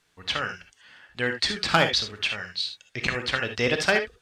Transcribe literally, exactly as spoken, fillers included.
return. There are two types of returns. It can return a data type